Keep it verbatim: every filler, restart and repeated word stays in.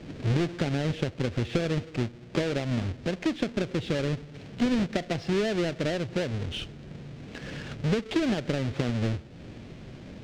buscan a esos profesores que cobran más, porque esos profesores tienen capacidad de atraer fondos. ¿De quién atraen fondos?